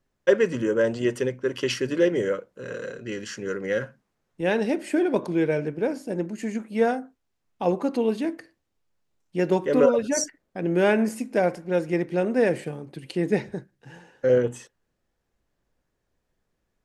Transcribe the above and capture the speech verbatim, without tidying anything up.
Kaybediliyor bence, yetenekleri keşfedilemiyor e, diye düşünüyorum ya. Yani hep şöyle bakılıyor herhalde biraz. Hani bu çocuk ya avukat olacak ya Ya doktor olacak. mühendis. Hani mühendislik de artık biraz geri planda ya şu an Türkiye'de. Evet.